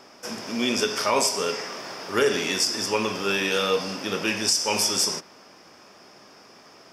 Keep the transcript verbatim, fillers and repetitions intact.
It means that Carlsberg really is, is one of the um, you know, biggest sponsors of